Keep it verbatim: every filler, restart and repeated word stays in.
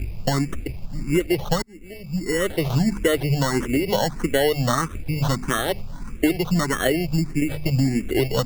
Und mir bis heute irgendwie er versucht, da sich ein neues Leben aufzubauen nach dieser Tat und es ihm aber eigentlich nicht gelingt. Und